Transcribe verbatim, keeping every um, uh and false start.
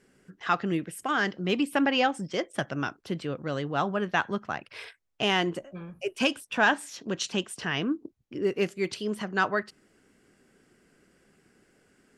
how can we respond? Maybe somebody else did set them up to do it really well. What did that look like? And mm-hmm. it takes trust, which takes time. If your teams have not worked